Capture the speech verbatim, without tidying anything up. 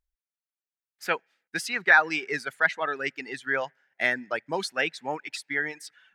So the Sea of Galilee is a freshwater lake in Israel, and like most lakes, won't experience